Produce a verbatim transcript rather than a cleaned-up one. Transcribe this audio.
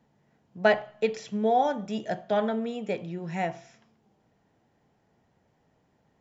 but it's more the autonomy that you have.